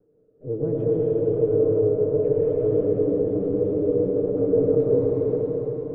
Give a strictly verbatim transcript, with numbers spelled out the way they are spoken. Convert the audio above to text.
Вы знаете,